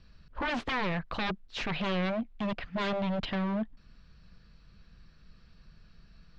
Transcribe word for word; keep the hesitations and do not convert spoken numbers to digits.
"Who is there?" called Treherne in a commanding tone.